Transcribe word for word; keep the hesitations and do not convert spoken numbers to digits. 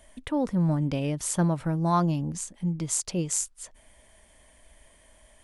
She told him one day of some of her longings and distastes.